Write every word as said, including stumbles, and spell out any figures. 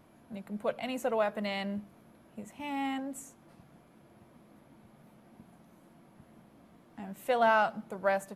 And you can put any sort of weapon in his hands and fill out the rest of